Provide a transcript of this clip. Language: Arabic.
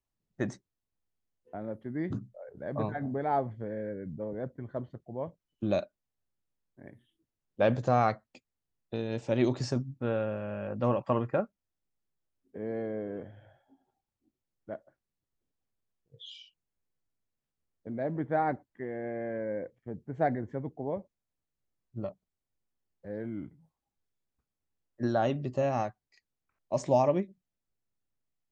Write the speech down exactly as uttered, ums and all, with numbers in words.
ابتدي. انا ابتدي. اللعيب اه. بتاعك بيلعب في الدوريات الخمسة الكبار؟ لا. ماشي. اللعيب بتاعك آه، فريقه كسب آه، دوري ابطال قبل كده؟ إيه... لا. ماشي. اللعيب بتاعك آه، في التسع جنسيات الكبار؟ لا. ال... اللعيب بتاعك اصله عربي؟